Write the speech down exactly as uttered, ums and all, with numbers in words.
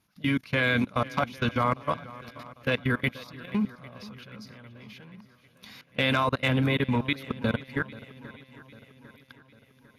You can uh, touch the genre that you're interested in, uh, such as animation, and all the animated movies would then appear.